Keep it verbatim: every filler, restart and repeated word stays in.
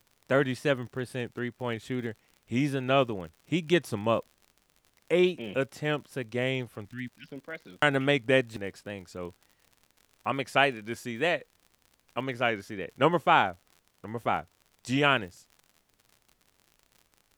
thirty-seven percent three-point shooter. He's another one. He gets them up. Eight mm. attempts a game from three. That's impressive. Trying to make that next thing. So I'm excited to see that. I'm excited to see that. Number five. Number five. Giannis.